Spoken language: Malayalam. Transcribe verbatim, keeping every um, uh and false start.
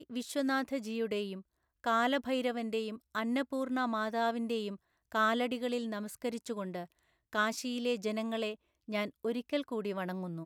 വിശ്വനാഥജിയുടെയും കാലഭൈരവന്റെയും അന്നപൂർണ്ണ മാതാവിന്റെയും കാലടികളിൽ നമസ്കരിച്ചുകൊണ്ട് കാശിയിലെ ജനങ്ങളെ ഞാൻ ഒരിക്കൽക്കൂടി വണങ്ങുന്നു.